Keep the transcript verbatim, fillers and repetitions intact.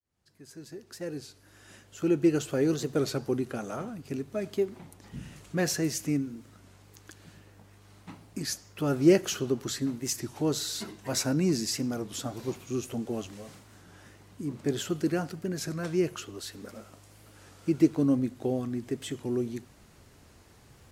Και ξέρεις, σου λέει πήγα στο Αίωρος, πέρασα πολύ καλά και λοιπά και μέσα στην, στο αδιέξοδο που δυστυχώς βασανίζει σήμερα τους άνθρωπους που ζουν στον κόσμο. Οι περισσότεροι άνθρωποι είναι σε ένα αδιέξοδο σήμερα, είτε οικονομικών, είτε ψυχολογικών,